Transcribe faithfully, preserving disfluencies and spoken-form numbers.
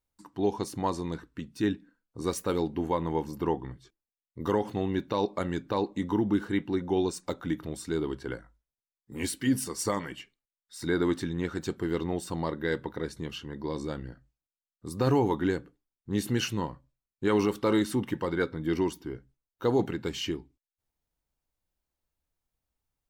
плохо смазанных петель заставил Дуванова вздрогнуть. Грохнул металл о металл, и грубый хриплый голос окликнул следователя. «Не спится, Саныч?» Следователь нехотя повернулся, моргая покрасневшими глазами. «Здорово, Глеб. Не смешно. Я уже вторые сутки подряд на дежурстве. Кого притащил?»